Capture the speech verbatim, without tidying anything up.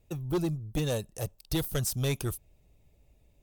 really been a, a difference maker